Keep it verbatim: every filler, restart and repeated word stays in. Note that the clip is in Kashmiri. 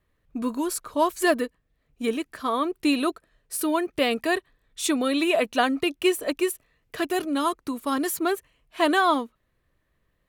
بہٕ گوس خوفزدہ ییٚلہ خام تیلُک سون ٹینکر شمٲلی اٹلانٹک کس أکس خطرناک طوفانس منٛز ہٮ۪نہٕ آو۔